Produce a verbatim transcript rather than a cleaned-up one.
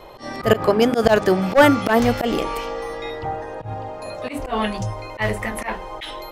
Te recomiendo darte un buen baño caliente. Listo, Bonnie. A descansar.